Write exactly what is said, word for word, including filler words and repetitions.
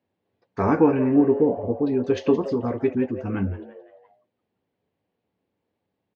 Tabakoaren inguruko argudio testu batzuk aurkitu ditut hemen.